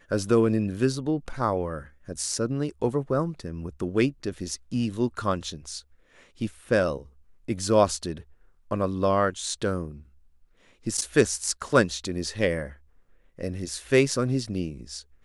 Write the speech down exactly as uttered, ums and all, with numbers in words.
as though an invisible power had suddenly overwhelmed him with the weight of his evil conscience. He fell, exhausted, on a large stone, his fists clenched in his hair, and his face on his knees,